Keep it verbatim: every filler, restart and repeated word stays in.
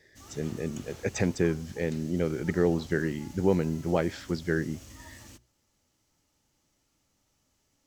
and, and attentive, and you know the, the girl was very, the woman, the wife was very